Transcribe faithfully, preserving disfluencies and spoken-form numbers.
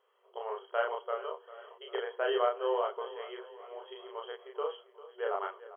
como nos está demostrando, y que le está llevando a conseguir muchísimos éxitos de la mano.